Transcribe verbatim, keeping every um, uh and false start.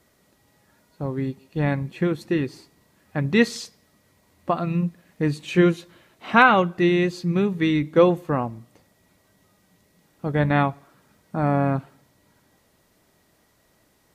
So we can choose this. And this button is choose how this movie go from. Okay, now uh,